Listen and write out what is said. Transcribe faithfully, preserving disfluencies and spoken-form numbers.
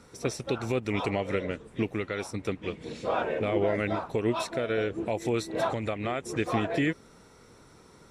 Asta să tot văd în ultima vreme lucrurile care se întâmplă. La oameni corupți care au fost condamnați definitiv.